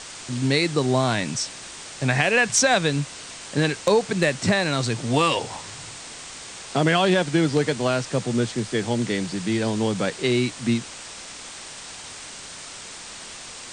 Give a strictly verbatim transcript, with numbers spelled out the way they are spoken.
made the lines, and I had it at seven, and then it opened at ten, and I was like, whoa. I mean, all you have to do is look at the last couple of Michigan State home games. They beat Illinois by eight, beat